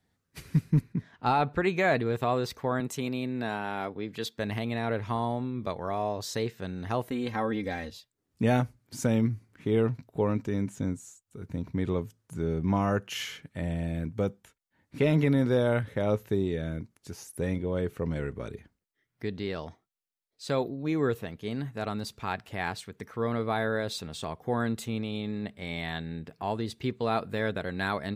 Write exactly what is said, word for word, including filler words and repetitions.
uh, pretty good. With all this quarantining, uh, we've just been hanging out at home, but we're all safe and healthy. How are you guys? Yeah, same here. Quarantined since, I think, middle of the March, and but hanging in there, healthy, and just staying away from everybody. Good deal. So we were thinking that on this podcast, with the coronavirus and us all quarantining and all these people out there that are now entering